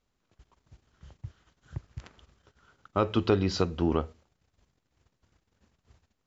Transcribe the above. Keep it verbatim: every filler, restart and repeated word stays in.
а тут алиса дура